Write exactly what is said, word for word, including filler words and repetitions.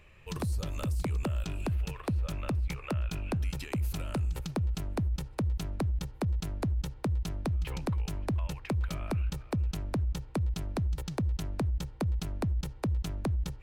Fuerza Nacional, Fuerza Nacional, D J Fran. Choco Autocar.